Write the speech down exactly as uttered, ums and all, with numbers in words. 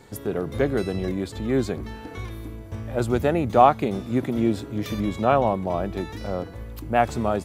that are bigger than you're used to using. As with any docking, you can use, you should use nylon line to uh, maximize